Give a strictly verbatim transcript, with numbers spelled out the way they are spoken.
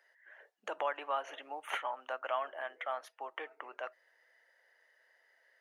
The body was removed from the ground and transported to the